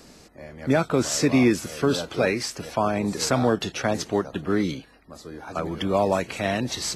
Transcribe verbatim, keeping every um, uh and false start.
Miyako City is the first place to find somewhere to transport debris. I will do all I can to